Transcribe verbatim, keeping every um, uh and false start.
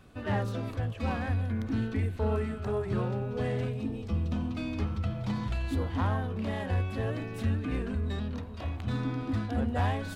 Glass of French wine before you go your way. So how can I tell it to you? A nice